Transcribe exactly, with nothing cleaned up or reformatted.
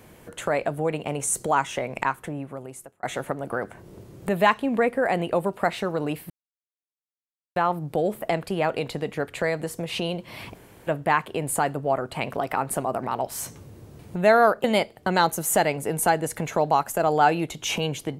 Tray, avoiding any splashing after you release the pressure from the group. The vacuum breaker and the overpressure relief valve both empty out into the drip tray of this machine, of back inside the water tank like on some other models. There are infinite amounts of settings inside this control box that allow you to change the